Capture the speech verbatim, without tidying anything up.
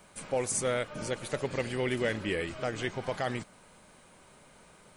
w Polsce z jakąś taką prawdziwą ligą N B A, także i chłopakami.